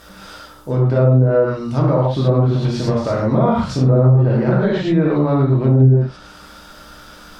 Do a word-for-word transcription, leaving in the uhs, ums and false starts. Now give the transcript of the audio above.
Und dann ähm, haben wir auch zusammen ein bisschen was da gemacht und dann haben wir dann die Handwerksschmiede irgendwann gegründet.